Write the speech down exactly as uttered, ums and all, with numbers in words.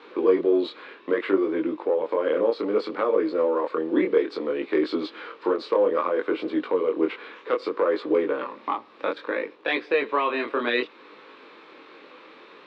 labels, make sure that they do qualify, and also municipalities now are offering rebates in many cases for installing a high-efficiency toilet, which cuts the price way down. Wow, that's great. Thanks, Dave, for all the information.